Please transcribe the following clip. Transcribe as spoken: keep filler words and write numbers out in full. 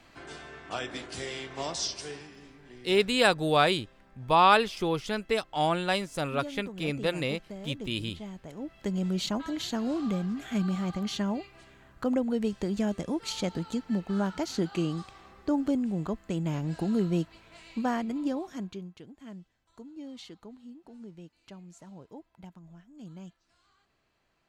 एह्दी अगुआई बाल शोषण ते ऑनलाइन संरक्षण केंद्र ने कीती ही। Từ ngày mười sáu tháng sáu đến hai mươi hai tháng sáu, cộng đồng người Việt tự do tại Úc sẽ tổ chức một loạt các sự kiện tôn vinh nguồn gốc tị nạn của người Việt và đánh dấu hành trình trưởng thành cũng như sự cống hiến của người Việt trong xã hội Úc đa văn hóa ngày nay.